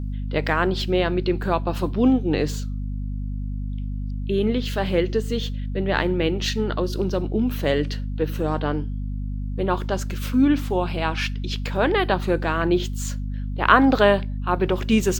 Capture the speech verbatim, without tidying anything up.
der gar nicht mehr mit dem Körper verbunden ist. Ähnlich verhält es sich, wenn wir einen Menschen aus unserem Umfeld befördern. Wenn auch das Gefühl vorherrscht, ich könne dafür gar nichts, der andere habe doch dieses